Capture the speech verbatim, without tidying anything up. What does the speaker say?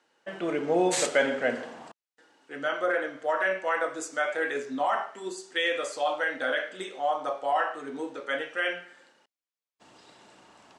To remove the penetrant. Remember, an important point of this method is not to spray the solvent directly on the part to remove the penetrant.